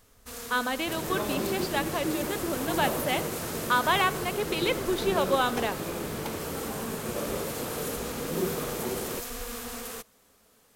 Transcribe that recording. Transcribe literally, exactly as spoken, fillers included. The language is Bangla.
আমাদের ওপর বিশ্বাস রাখার জন্য ধন্যবাদ স্যার। আবার আপনাকে পেলে খুশি হব আমরা।